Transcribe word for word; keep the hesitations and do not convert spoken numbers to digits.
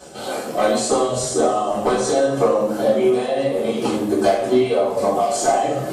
My source uh, person from anywhere in the country or from outside.